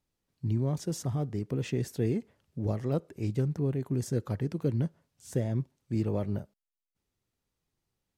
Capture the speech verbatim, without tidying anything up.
නිවාස සහ දේපොළ ශේත්‍රයේ වරලත් ඒජන්තුවරයෙකු ලෙස කටයුතු කරන සෑම් වීරවර්ණ.